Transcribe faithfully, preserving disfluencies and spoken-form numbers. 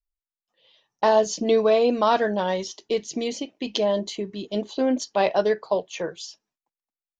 As Niue modernized, its music began to be influenced by other cultures.